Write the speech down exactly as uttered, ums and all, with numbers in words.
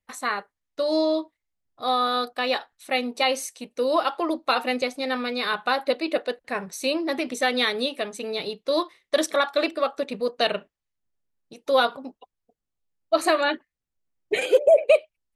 satu uh, kayak franchise gitu. Aku lupa franchise-nya namanya apa, tapi dapat gangsing, nanti bisa nyanyi gangsingnya itu, terus kelap-kelip ke waktu diputer. Itu aku oh sama